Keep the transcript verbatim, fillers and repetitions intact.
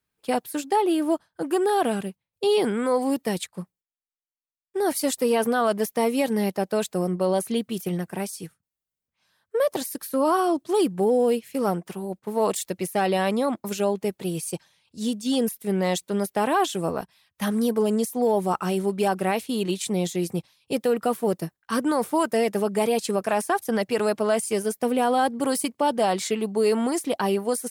и обсуждали его гонорары и новую тачку. Но все, что я знала достоверно, это то, что он был ослепительно красив. Метросексуал, плейбой, филантроп — вот что писали о нем в желтой прессе. Единственное, что настораживало, там не было ни слова о его биографии и личной жизни, и только фото. Одно фото этого горячего красавца на первой полосе заставляло отбросить подальше любые мысли о его состоянии.